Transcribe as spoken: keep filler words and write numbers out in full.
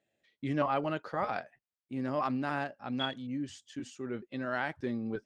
you know, I want to cry. You know, I'm not I'm not used to sort of interacting with